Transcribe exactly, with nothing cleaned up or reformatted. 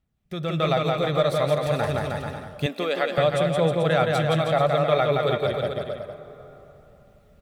ମୃତ୍ୟୁଦଣ୍ଡ ଲାଗୁ କରିବାର ସାମର୍ଥ୍ୟ ନାହିଁ, କିନ୍ତୁ ଏହା ଡଚ୍ଙ୍କ ଉପରେ ଆଜୀବନ କାରାଦଣ୍ଡ ଲାଗୁ କରିପାରିବ।